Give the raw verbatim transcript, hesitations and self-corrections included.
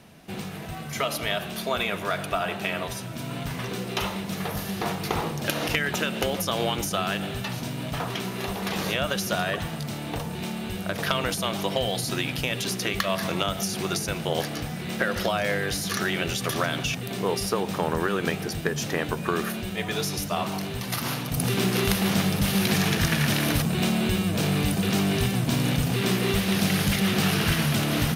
Trust me, I have plenty of wrecked body panels. Got carriage head bolts on one side. On the other side, I've countersunk the holes so that you can't just take off the nuts with a simple pair of pliers or even just a wrench. A little silicone will really make this bitch tamper-proof. Maybe this will stop.